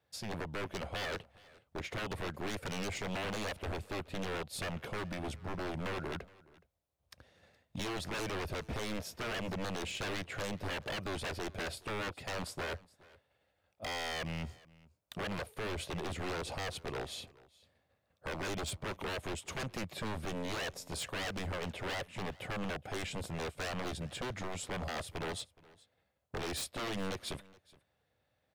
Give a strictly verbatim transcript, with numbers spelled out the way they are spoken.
scene of a broken heart, which told of her grief and initial mourning after her thirteen-year-old son Kobe was brutally murdered. Years later, with her pain still undiminished, Sherry trained to help others as a pastoral counselor, um, one of the first in Israel's hospitals. Her latest book offers twenty-two vignettes describing her interaction with terminal patients and their families in two Jerusalem hospitals, with a stirring mix of